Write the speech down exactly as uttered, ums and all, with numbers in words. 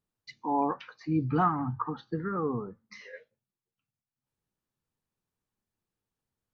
or T blanc across the road.